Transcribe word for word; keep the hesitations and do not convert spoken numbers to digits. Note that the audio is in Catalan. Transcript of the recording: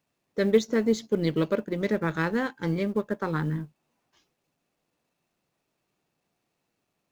També està disponible per primera vegada en llengua catalana.